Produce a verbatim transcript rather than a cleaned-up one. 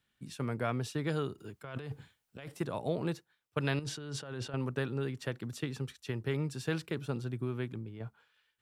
som man gør med sikkerhed, gør det rigtigt og ordentligt. På den anden side, så er det så en model ned i ChatGPT, som skal tjene penge til selskabet, sådan, så de kan udvikle mere.